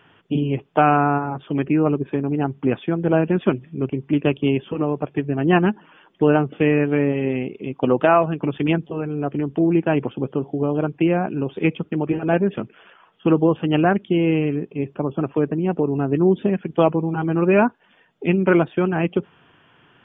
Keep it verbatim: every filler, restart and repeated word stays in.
y está sometido a lo que se denomina ampliación de la detención, lo que implica que solo a partir de mañana podrán ser eh, eh, colocados en conocimiento de la opinión pública y por supuesto del juzgado de garantía los hechos que motivan la detención. Solo puedo señalar que esta persona fue detenida por una denuncia efectuada por una menor de edad en relación a hechos